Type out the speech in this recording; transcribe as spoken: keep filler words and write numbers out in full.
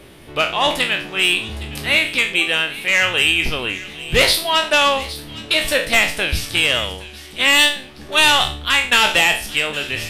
But ultimately, it can be done fairly easily. This one, though, it's a test of skill. And, well, I'm not that skilled at this